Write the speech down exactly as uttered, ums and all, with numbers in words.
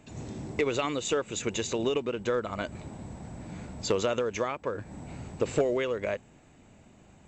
it was on the surface with just a little bit of dirt on it. So it was either a drop or the four-wheeler got